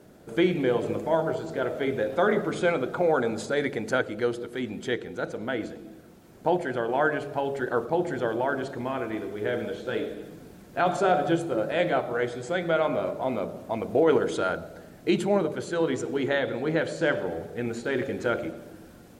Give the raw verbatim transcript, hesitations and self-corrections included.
Feed mills and the farmers that's got to feed that. thirty percent of the corn in the state of Kentucky goes to feeding chickens. That's amazing. Poultry is our largest poultry, or poultry is our largest commodity that we have in the state. Outside of just the egg operations, think about on the on the on the boiler side. Each one of the facilities that we have, and we have several in the state of Kentucky,